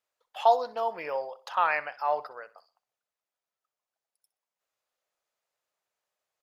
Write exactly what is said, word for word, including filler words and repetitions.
polynomial time algorithm.